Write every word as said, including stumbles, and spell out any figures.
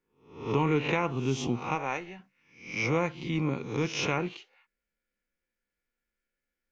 Dans le cadre de son travail, Joachim Gottschalk